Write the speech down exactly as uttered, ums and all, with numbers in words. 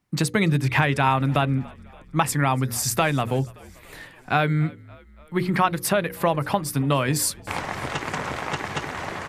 just bringing the decay down and then messing around with the sustain level, um, we can kind of turn it from a constant noise